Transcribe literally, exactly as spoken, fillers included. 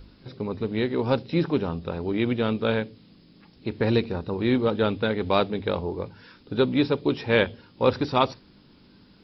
इसका मतलब ये है कि वो हर चीज़ को जानता है, वो ये भी जानता है कि पहले क्या था, वो ये भी जानता है कि बाद में क्या होगा। तो जब ये सब कुछ है और इसके साथ